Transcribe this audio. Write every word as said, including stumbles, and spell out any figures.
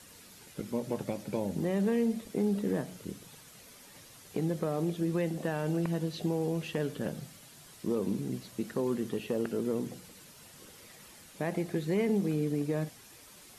But what, what about the bombs? Never in interrupted. In the bombs, we went down, we had a small shelter room. We called it a shelter room. But it was then we, we got